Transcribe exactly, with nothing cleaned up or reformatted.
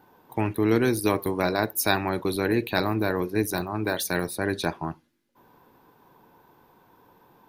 کنترل ذات و ولد، سرمایه‌گذاری کلان در حوزه زنان در سراسر جهان